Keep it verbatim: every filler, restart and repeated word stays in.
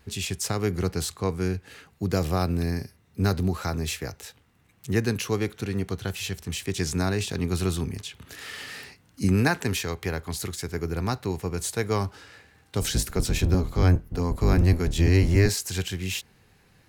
ci się cały groteskowy, udawany, nadmuchany świat. Jeden człowiek, który nie potrafi się w tym świecie znaleźć, ani go zrozumieć. I na tym się opiera konstrukcja tego dramatu. Wobec tego to wszystko, co się dookoła, dookoła niego dzieje, jest rzeczywiście